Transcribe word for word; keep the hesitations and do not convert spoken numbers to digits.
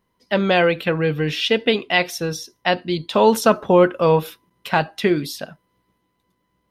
America River shipping access at the Tulsa Port of Catoosa.